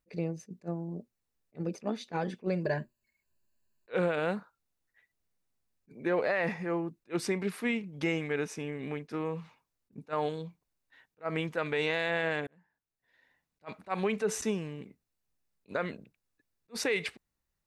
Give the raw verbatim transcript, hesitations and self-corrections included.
Criança, então é muito nostálgico lembrar. Aham. Eu, é, eu, eu sempre fui gamer, assim, muito. Então, pra mim também é. Tá, tá muito assim. na- Não sei, tipo.